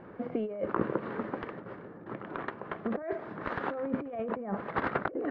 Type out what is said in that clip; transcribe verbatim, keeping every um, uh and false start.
see it. First, before we see anything else,